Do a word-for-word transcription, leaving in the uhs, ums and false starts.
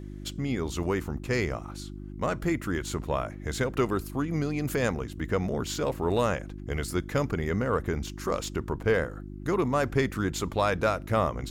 meals away from chaos. My Patriot Supply has helped over three million families become more self-reliant and is the company Americans trust to prepare. Go to my patriot supply dot com and